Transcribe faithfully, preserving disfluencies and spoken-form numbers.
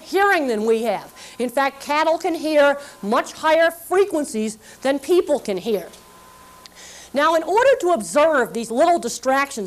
hearing than we have. In fact, cattle can hear much higher frequencies than people can hear. Now, in order to observe these little distractions